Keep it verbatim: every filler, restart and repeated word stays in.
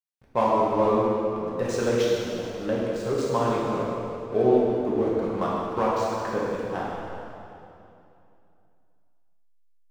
Far below, the desolation of the lake so smiling where all the work of my thrice occurred hand.